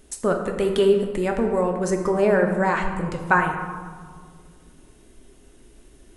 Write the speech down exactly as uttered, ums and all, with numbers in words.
look that they gave at the upper world was a glare of wrath and defiance.